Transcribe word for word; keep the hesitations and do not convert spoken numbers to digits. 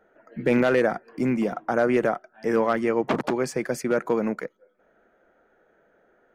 Bengalera, hindia, arabiera edo gallego-portugesa ikasi beharko genuke.